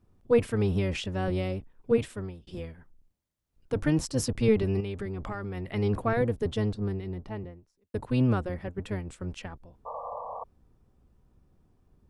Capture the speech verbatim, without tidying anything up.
Wait for me here, Chevalier. Wait for me here." The prince disappeared in the neighboring apartment and inquired of the gentleman in attendance if the Queen Mother had returned from chapel.